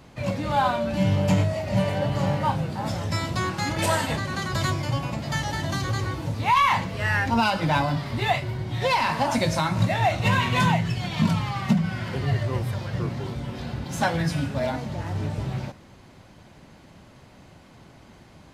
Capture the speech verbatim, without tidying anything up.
Yeah! Yeah. How about I do that one? Do it! Yeah, that's a good song. Do it, do it, do it! Decide what instrument you play on.